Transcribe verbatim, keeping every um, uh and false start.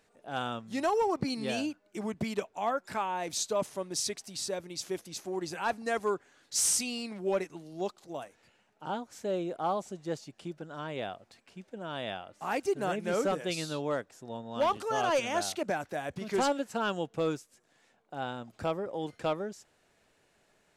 Um, you know what would be yeah. neat? It would be to archive stuff from the sixties, seventies, fifties, forties, and I've never seen what it looked like. I'll say, I'll suggest you keep an eye out. Keep an eye out. I did there not may know be something this. in the works along the lines. Well, I'm glad I asked about, about that because from time to time we'll post um, cover old covers.